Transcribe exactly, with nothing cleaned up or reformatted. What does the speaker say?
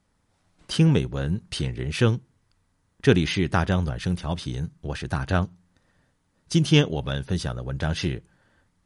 听美文，品人生。这里是大张暖声调频，我是大张。今天我们分享的文章是